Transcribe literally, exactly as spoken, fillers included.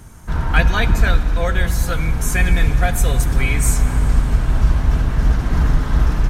I'd like to order some cinnamon pretzels, please.